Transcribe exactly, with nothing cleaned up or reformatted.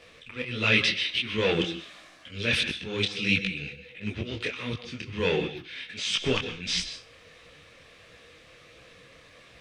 grey light he rose, and left the boy sleeping, and walked out to the road, and squatted and st-